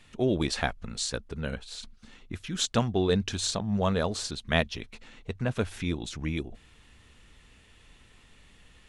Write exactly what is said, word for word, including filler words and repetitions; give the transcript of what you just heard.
"Always happens," said the nurse. "If you stumble into someone else's magic, it never feels real."